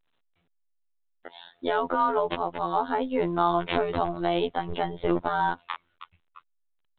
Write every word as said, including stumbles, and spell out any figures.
有個老婆婆喺元朗翠塘里等緊小巴